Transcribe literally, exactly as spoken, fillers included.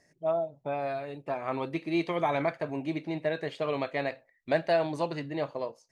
اه فانت هنوديك ليه تقعد على مكتب ونجيب اتنين تلاته يشتغلوا مكانك؟ ما انت مظبط الدنيا وخلاص.